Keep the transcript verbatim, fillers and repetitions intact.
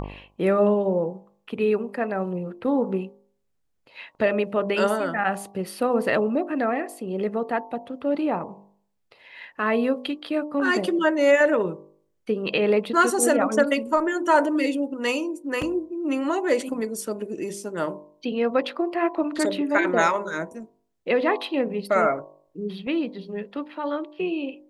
Eu criei um canal no YouTube para mim poder Ah, ensinar as pessoas. É, o meu canal é assim, ele é voltado para tutorial. Aí o que que ai, que acontece? maneiro. Sim, ele é de Nossa, você não tutorial. Eu tinha nem ensino- comentado mesmo, nem, nem nenhuma vez Sim, comigo sobre isso, não. sim, eu vou te contar como que eu Sobre tive a ideia. canal, nada. Eu já tinha visto Pá. uns vídeos no YouTube falando que